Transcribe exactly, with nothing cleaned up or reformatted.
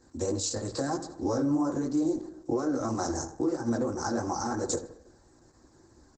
بين الشركات والموردين والعملاء، ويعملون على معالجة